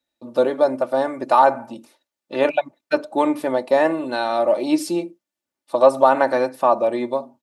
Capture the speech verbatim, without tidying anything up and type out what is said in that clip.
الضريبة أنت فاهم بتعدي، غير لما أنت تكون في مكان رئيسي فغصب عنك هتدفع ضريبة.